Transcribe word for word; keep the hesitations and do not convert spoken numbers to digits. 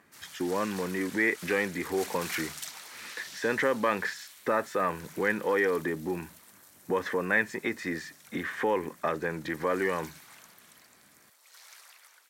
to one money wey join the whole country. Central banks start am when oil dey boom, but for nineteen eighties e fall as dem devalue am.